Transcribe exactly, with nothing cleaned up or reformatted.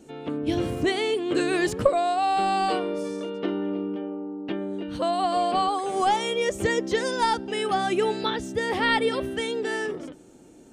your fingers crossed. Oh, when you said you loved me, well, you must have had your fingers